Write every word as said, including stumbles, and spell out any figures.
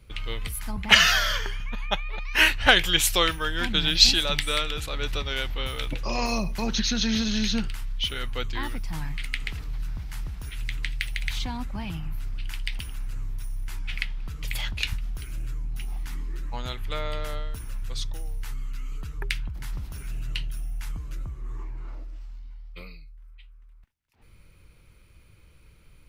Avec les Stormbringer que j'ai chié là-dedans, là, ça m'étonnerait pas. Man. Oh, oh, check ça, check ça, check ça. Je sais pas t'es où. Fuck. On a le flag, on va score.